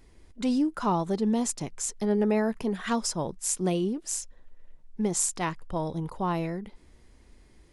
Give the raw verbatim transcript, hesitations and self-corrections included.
Do you call the domestics in an American household slaves? Miss Stackpole inquired.